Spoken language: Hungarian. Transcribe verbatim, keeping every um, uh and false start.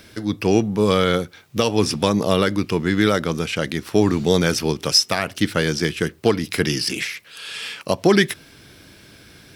Legutóbb Davosban, a legutóbbi világgazdasági fórumon ez volt a sztár kifejezés, hogy polikrízis. A polik